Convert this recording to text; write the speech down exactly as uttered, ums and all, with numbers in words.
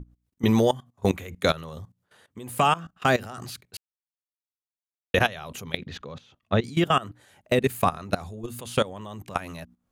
Min mor, hun kan ikke gøre noget. Min far har iransk. Det har jeg automatisk også. Og i Iran er det faren, der er hovedforsørger, når en dreng er